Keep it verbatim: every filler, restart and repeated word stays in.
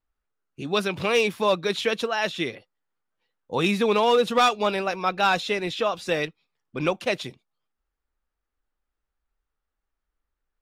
He wasn't playing for a good stretch last year. Or he's doing all this route running like my guy Shannon Sharp said, but no catching.